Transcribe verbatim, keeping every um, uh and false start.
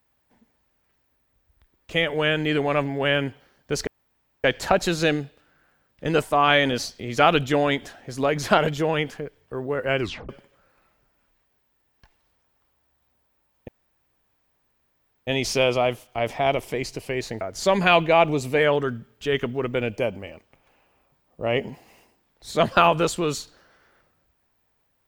Can't win. Neither one of them win. This guy touches him in the thigh, and his, he's out of joint. His leg's out of joint, or where at his hip. And he says, I've I've had a face-to-face in God. Somehow God was veiled, or Jacob would have been a dead man. Right? Somehow this was